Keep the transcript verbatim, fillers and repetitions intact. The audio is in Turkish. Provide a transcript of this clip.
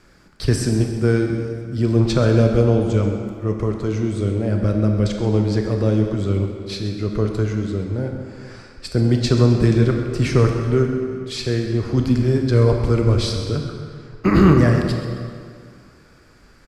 Kesinlikle yılın çaylağı ben olacağım röportajı üzerine. Yani benden başka olabilecek aday yok üzerine. Şey, röportajı üzerine. İşte Mitchell'ın delirip tişörtlü, şeyli, hoodie'li cevapları başladı. Yani